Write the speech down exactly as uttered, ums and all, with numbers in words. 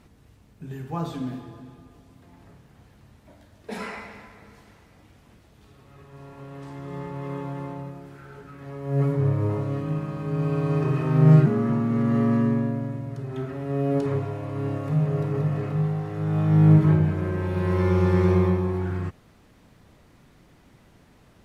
les voies humaines.